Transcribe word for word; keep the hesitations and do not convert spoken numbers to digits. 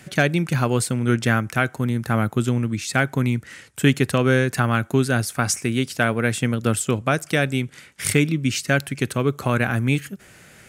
کردیم که حواسمون رو جمع‌تر کنیم، تمرکزمون رو بیشتر کنیم. توی کتاب تمرکز از فصل یک درباره‌اش یه مقدار صحبت کردیم. خیلی بیشتر توی کتاب کار عمیق